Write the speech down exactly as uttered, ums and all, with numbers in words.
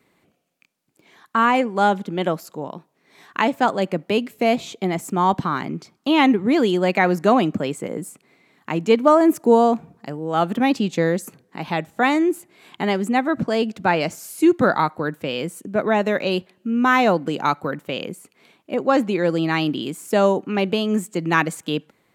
I loved middle school. I felt like a big fish in a small pond, and really like I was going places. I did well in school, I loved my teachers, I had friends, and I was never plagued by a super awkward phase, but rather a mildly awkward phase. It was the early nineties, so my bangs did not escape